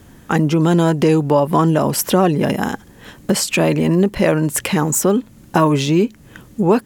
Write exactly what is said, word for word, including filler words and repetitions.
انجمن دیوباوان لأسترالیا Australian Parents Council او جی وک